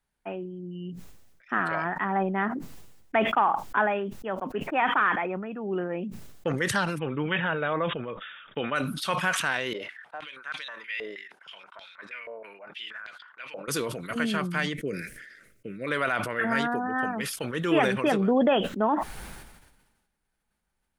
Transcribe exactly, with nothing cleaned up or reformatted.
ไปหาเกาะอะไรนะไปเกาะอะไรเกี่ยวกับวิทยาศาสตร์อะยังไม่ดูเลยผมไม่ทันผมดูไม่ทันแล้วแล้วผมแบบผมมันชอบภาคไทยถ้าเป็นถ้าเป็นอนิเมะของของพระเจ้าวันพีนะครับแล้วผมรู้สึกว่าผมไม่ค่อยชอบภาคญี่ปุ่นผมก็เลยเวลาพอเป็นภาคญี่ปุ่นผมไม่ผมไม่ดูเลยผมเสียงดูเด็กเนาะ